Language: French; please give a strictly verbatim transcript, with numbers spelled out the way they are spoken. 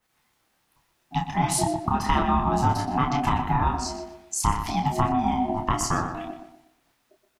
De plus, contrairement aux autres Madagascars, sa vie de famille n'est pas simple.